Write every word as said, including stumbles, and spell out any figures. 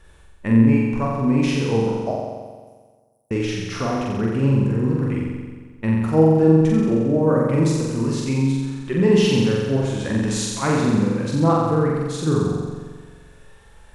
and made proclamation over all they should try to regain their liberty, and called them to the war against the Philistines, diminishing their forces and despising them as not very considerable.